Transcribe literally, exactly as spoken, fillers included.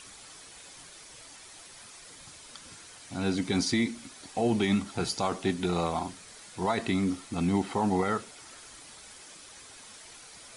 And as you can see, Odin has started uh, writing the new firmware